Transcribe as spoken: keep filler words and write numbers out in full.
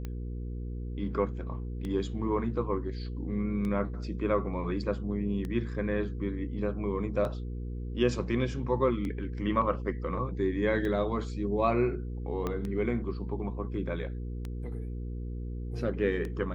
y Córcega. Y es muy bonito porque es un archipiélago como de islas muy vírgenes, vir- islas muy bonitas. Y eso, tienes un poco el, el clima perfecto, ¿no? Te diría que el agua es igual o del nivel o incluso un poco mejor que Italia. Ok, O muy sea, bien. que, que